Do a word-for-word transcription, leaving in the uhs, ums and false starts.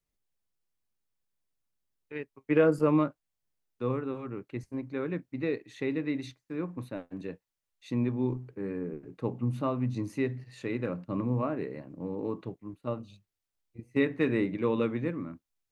Evet, bu biraz ama doğru doğru, kesinlikle öyle. Bir de şeyle de ilişkisi yok mu sence? Şimdi bu e, toplumsal bir cinsiyet şeyi de var, tanımı var ya, yani o, o toplumsal cinsiyetle de ilgili olabilir mi?